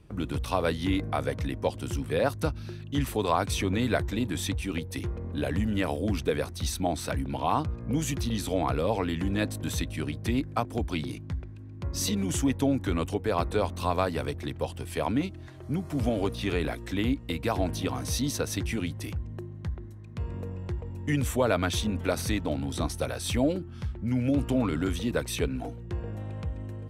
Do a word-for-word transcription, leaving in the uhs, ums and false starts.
de travailler avec les portes ouvertes, il faudra actionner la clé de sécurité. La lumière rouge d'avertissement s'allumera. Nous utiliserons alors les lunettes de sécurité appropriées. Si nous souhaitons que notre opérateur travaille avec les portes fermées, nous pouvons retirer la clé et garantir ainsi sa sécurité. Une fois la machine placée dans nos installations, nous montons le levier d'actionnement.